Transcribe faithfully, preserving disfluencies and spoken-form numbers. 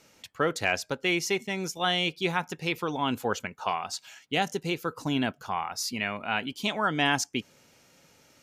protest, but they say things like you have to pay for law enforcement costs. You have to pay for cleanup costs. You know, uh, you can't wear a mask because